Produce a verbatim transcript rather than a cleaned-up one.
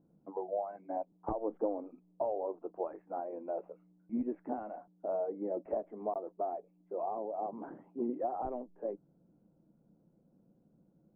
Number one, that I was going all over the place, not even nothing. You just kind of, uh, you know, catch them while they're biting. So I, I'm, I don't take